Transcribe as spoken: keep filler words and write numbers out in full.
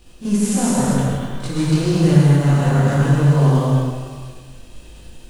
He suffered to redeem them another under the law.